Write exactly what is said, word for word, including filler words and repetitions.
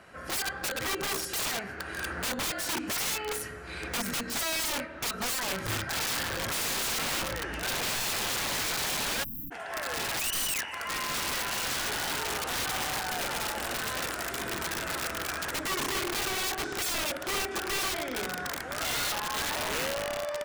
the people's strength, but what she brings is the joy of life.